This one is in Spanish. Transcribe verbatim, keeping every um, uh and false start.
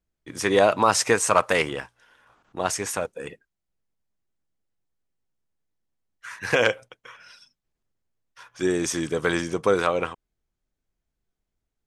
Sería más que estrategia, más que estrategia. Sí, sí, te felicito por esa buena.